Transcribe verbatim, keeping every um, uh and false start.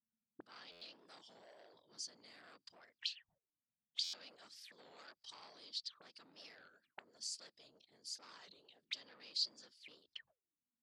Binding the whole was a narrow porch, showing a floor polished like a mirror from the slipping and sliding of generations of feet.